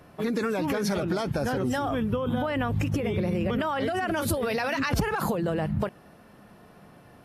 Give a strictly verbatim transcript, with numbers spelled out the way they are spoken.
La gente no le alcanza la plata. Claro, no, sube el dólar. Bueno, ¿qué quieren que les diga? Bueno, no, el dólar no sube. La verdad, ayer bajó el dólar. Por